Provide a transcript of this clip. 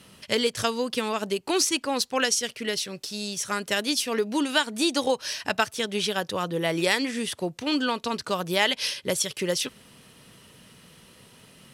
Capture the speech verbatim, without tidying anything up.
Les travaux qui vont avoir des conséquences pour la circulation qui sera interdite sur le boulevard Diderot à partir du giratoire de la Liane jusqu'au pont de l'Entente cordiale. La circulation